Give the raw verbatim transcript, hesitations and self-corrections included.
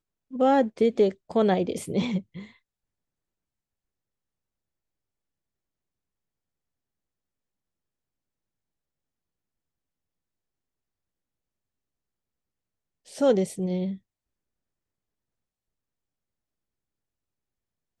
は出てこないですね。そうですね。